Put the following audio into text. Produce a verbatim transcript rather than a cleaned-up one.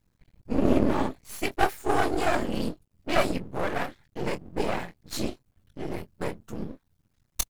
Nyinɔ si ƒe flu nye ʋi kple yibɔ la le gbea dzi le gbe ɖum.